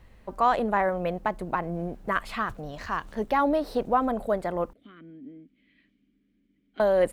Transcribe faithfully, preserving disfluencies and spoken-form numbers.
แล้วก็ environment ปัจจุบันณฉากนี้ค่ะคือแก้วไม่คิดว่ามันควรจะลดความเออ